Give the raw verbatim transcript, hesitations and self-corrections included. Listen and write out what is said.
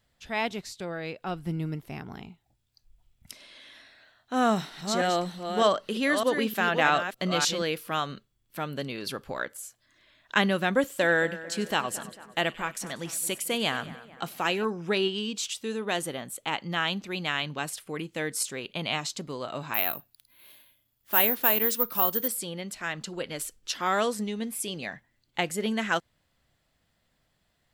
tragic story of the Newman family. Oh, Jill. Well, here's what we found out initially from, from the news reports. On November third, two thousand, at approximately six a.m., a fire raged through the residence at nine thirty-nine West forty-third Street in Ashtabula, Ohio. Firefighters were called to the scene in time to witness Charles Newman Senior exiting the house